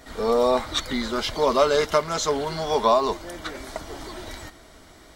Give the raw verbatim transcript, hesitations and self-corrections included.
Uh, pizda škoda, lej, tamle so vun mu vogalu.